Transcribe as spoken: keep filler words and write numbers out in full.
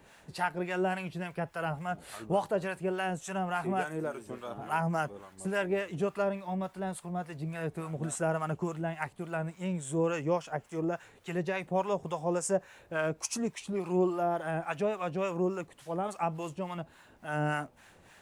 Chaqirganlaring uchun ham katta rahmat. Vaqt ajratganlaringiz uchun ham rahmat. Rahmat. Sizlarga ijodlaring omad tilaymiz, hurmatli Jingalak T V muxlislari. Mana ko'rilgan aktyorlarning eng zo'ri yosh aktyorlar. Kelajagi porloq, xudo xolasa, kuchli-kuchli rollar, ajoyib-ajoyib rollar kutib qolamiz. Abbosjon mana